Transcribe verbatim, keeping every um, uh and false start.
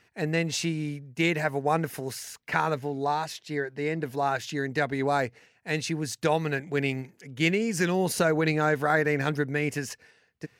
And then she did have a wonderful carnival last year, at the end of last year in W A, and she was dominant, winning guineas and also winning over eighteen hundred metres.